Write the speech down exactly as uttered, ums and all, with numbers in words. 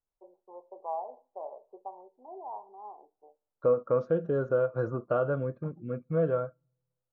coisas que você gosta, fica muito melhor, não acha? Com, com certeza, é. O resultado é muito, muito melhor.